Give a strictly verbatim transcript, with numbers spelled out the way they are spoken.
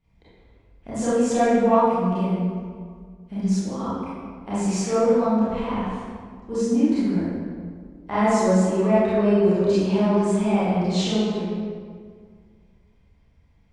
And so he started walking again, and his walk, as he strode along the path, was new to her, as was the erect way with which he held his head and his shoulder.